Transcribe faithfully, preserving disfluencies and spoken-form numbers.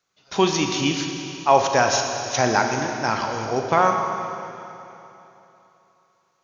positiv auf das Verlangen nach Europa